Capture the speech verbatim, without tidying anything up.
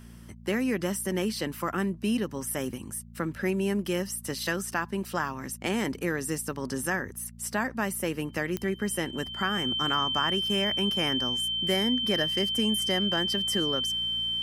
They're your destination for unbeatable savings. From premium gifts to show-stopping flowers and irresistible desserts. Start by saving thirty-three percent with Prime on all body care and candles. Then get a fifteen-stem bunch of tulips